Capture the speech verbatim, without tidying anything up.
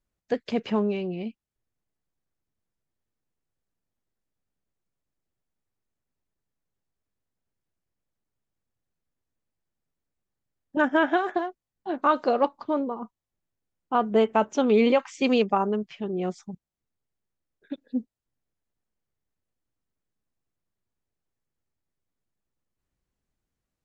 어떻게 병행해? 아, 그렇구나. 아, 내가 좀 인력심이 많은 편이어서.